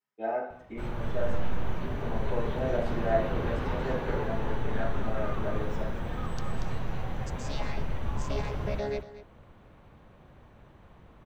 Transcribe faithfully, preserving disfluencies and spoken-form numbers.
Y muchas, sí, como por toda la ciudad y podrías conocer, pero también tiene como la naturaleza. Sí hay, sí hay, pero de